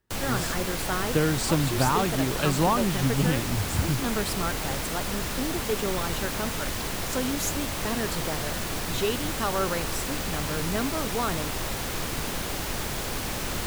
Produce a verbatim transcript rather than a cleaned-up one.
They're on either side. There's some value as long as you win. Sleep Number smart beds let you individualize your comfort, so you sleep better together. J D Power ranks Sleep Number number one in